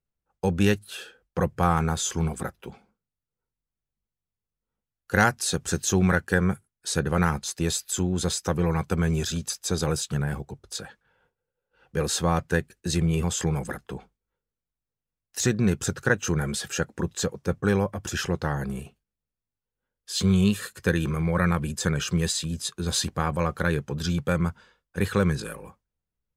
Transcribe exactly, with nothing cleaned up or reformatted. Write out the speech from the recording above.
Oběť pro pána slunovratu. Krátce před soumrakem se dvanáct jezdců zastavilo na temeni řídce zalesněného kopce. Byl svátek zimního slunovratu. Tři dny před Kračunem se však prudce oteplilo a přišlo tání. Sníh, kterým Morana více než měsíc zasypávala kraje pod Řípem, rychle mizel.